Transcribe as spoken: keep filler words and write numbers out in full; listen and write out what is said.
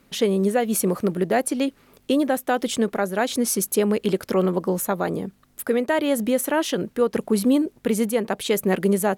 решение независимых наблюдателей и недостаточную прозрачность системы электронного голосования. В комментарии эс би эс Russian Петр Кузьмин, президент общественной организации